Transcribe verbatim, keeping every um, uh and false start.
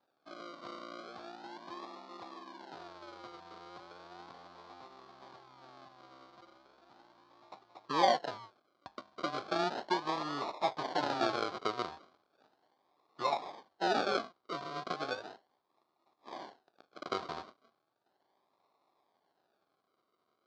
Yeah. Thanksgiving episode. Yeah.